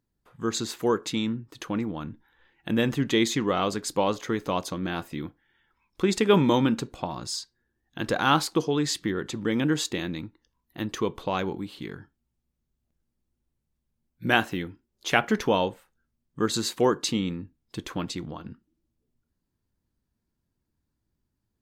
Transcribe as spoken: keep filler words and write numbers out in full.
verses fourteen to twenty-one, and then through J C Ryle's expository thoughts on Matthew, please take a moment to pause and to ask the Holy Spirit to bring understanding and to apply what we hear. Matthew chapter twelve, verses fourteen to twenty-one.